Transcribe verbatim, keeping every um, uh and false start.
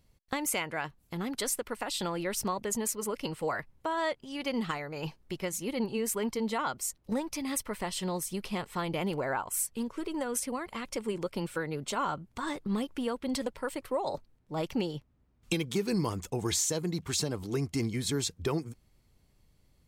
I'm Sandra, and I'm just the professional your small business was looking for. But you didn't hire me because you didn't use LinkedIn Jobs. LinkedIn has professionals you can't find anywhere else, including those who aren't actively looking for a new job, but might be open to the perfect role, like me. In a given month, over seventy percent of LinkedIn users don't...